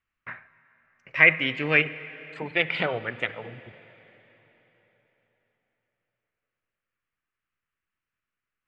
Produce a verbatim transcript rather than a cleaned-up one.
太低就会出现刚才我们讲的问题。